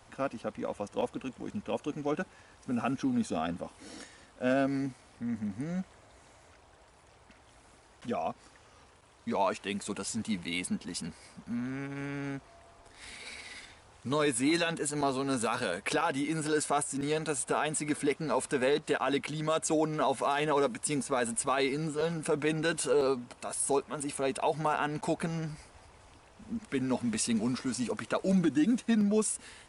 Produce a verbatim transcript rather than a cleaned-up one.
gerade, ich habe hier auf was drauf gedrückt, wo ich nicht drauf drücken wollte. Ist mit den Handschuhen nicht so einfach. Ähm, hm, hm, hm. Ja, ja, ich denke so, das sind die wesentlichen. Hm. Neuseeland ist immer so eine Sache. Klar, die Insel ist faszinierend. Das ist der einzige Flecken auf der Welt, der alle Klimazonen auf eine oder beziehungsweise zwei Inseln verbindet. Das sollte man sich vielleicht auch mal angucken. Bin noch ein bisschen unschlüssig, ob ich da unbedingt hin muss.